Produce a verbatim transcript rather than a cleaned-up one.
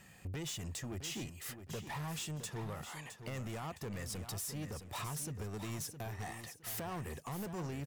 ambition to achieve, the passion to learn, and the optimism to see the possibilities ahead. Founded on the belief